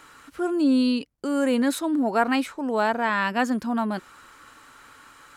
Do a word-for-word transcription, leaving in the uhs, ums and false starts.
फोरनि ओरैनो सम हगारनाय सल'आ रागा जोंथावनामोन।